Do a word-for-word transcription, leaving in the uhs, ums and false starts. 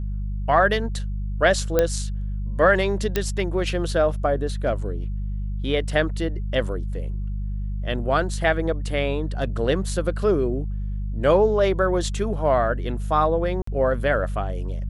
Ardent, restless, burning to distinguish himself by discovery, he attempted everything, and once having obtained a glimpse of a clue, no labor was too hard in following or verifying it.